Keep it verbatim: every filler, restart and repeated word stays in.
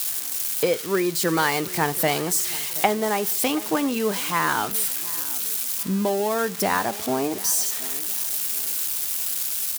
it reads your mind kind of things. And then I think when you have more data points,